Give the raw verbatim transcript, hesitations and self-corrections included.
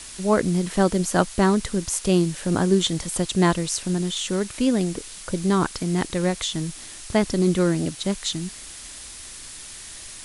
Wharton had felt himself bound to abstain from allusion to such matters from an assured feeling that he could not, in that direction, plant an enduring objection.